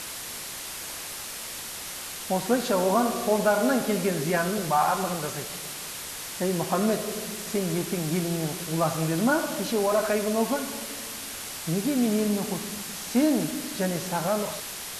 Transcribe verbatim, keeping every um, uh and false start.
Осылайша оған қолдарынан келген зиянның барлығын жасайды. Ей Мұхаммед, сен ертең еліңнен қуыласың деді ма? Кеше Уарақа ибн Науфал, неге мен елімнен қуылдым? Сен және саған